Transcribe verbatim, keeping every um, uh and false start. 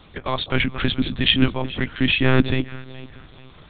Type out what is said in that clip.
Our special Christmas edition of On Free Christianity.